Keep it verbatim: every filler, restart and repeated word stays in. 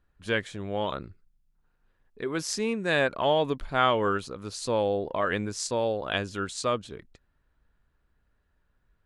Objection one. It would seem that all the powers of the soul are in the soul as their subject.